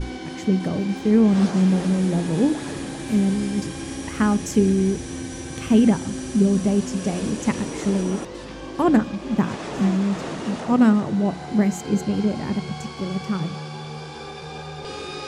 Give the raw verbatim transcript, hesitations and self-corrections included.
actually going through on a hormonal level, and how to cater your day-to-day to actually honour that and honour what rest is needed at a particular time.